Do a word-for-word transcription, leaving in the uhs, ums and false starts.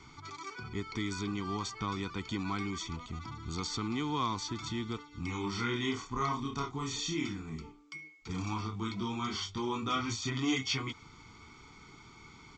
Это из-за него стал я таким малюсеньким. Засомневался тигр. Неужели и вправду такой сильный? Ты, может быть, думаешь, что он даже сильнее, чем...